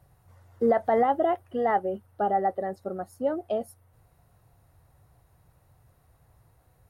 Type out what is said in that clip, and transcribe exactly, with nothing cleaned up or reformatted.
La palabra clave para la transformación es